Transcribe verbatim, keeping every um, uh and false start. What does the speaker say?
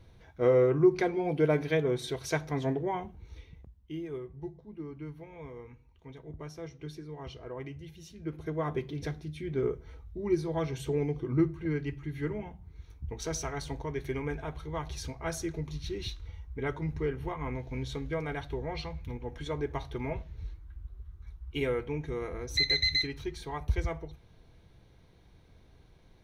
Euh, localement, de la grêle sur certains endroits, hein, et euh, beaucoup de, de vent euh, comment dire, au passage de ces orages. Alors, il est difficile de prévoir avec exactitude euh, où les orages seront donc le plus, les plus violents. Hein. Donc ça, ça reste encore des phénomènes à prévoir qui sont assez compliqués. Mais là, comme vous pouvez le voir, hein, donc nous sommes bien en alerte orange, hein, donc dans plusieurs départements. Et euh, donc, euh, cette activité électrique sera très importante.